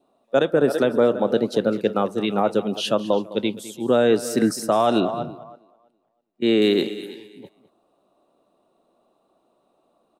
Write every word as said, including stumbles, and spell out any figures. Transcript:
प्यारे प्यारे इस्लामी भाई और मदनी चैनल के नाज़रीन, आज हम इंशाअल्लाह करीम सूरह ज़िलज़ाल के